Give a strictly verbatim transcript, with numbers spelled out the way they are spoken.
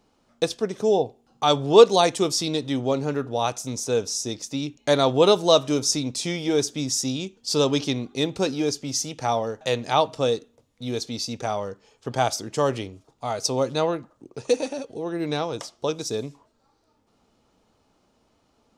It's pretty cool. I would like to have seen it do one hundred watts instead of sixty, and I would have loved to have seen two U S B C so that we can input U S B C power and output U S B C power for pass-through charging. All right, so right now we're what we're gonna do now is plug this in.